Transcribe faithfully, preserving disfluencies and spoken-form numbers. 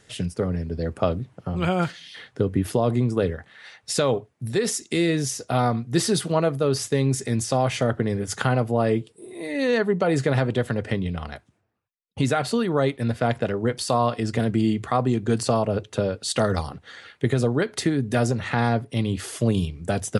questions thrown into their pug. Um, uh-huh. There'll be floggings later. So this is um, this is one of those things in saw sharpening that's kind of like eh, everybody's going to have a different opinion on it. He's absolutely right in the fact that a rip saw is going to be probably a good saw to, to start on, because a rip tooth doesn't have any fleam. That's the